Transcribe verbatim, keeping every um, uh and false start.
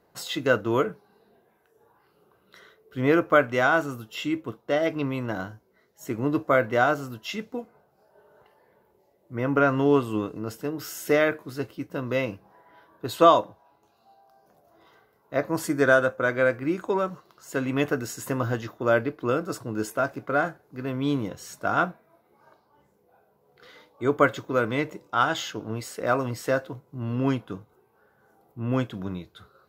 Investigador. Primeiro par de asas do tipo tegmina. Segundo par de asas do tipo membranoso. E nós temos cercos aqui também. Pessoal, é considerada praga agrícola, se alimenta do sistema radicular de plantas, com destaque para gramíneas, tá? Eu particularmente acho ela um inseto muito, muito bonito.